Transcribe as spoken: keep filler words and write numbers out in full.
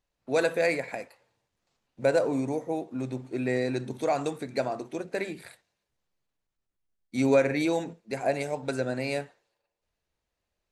ولا في اي حاجه. بداوا يروحوا لدك... ل- للدكتور عندهم في الجامعه، دكتور التاريخ، يوريهم دي انهي حقبه زمنيه.